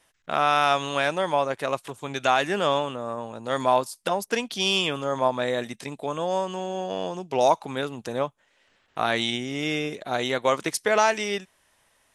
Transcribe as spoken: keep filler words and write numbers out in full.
Ah, não é normal daquela profundidade, não, não. É normal dar uns trinquinhos, normal, mas ali trincou no, no, no bloco mesmo, entendeu? Aí, aí agora vou ter que esperar ali.